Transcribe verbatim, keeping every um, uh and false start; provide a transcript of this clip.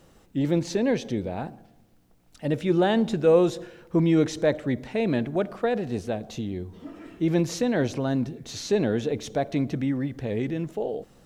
Even sinners do that. And if you lend to those whom you expect repayment, what credit is that to you? Even sinners lend to sinners, expecting to be repaid in full.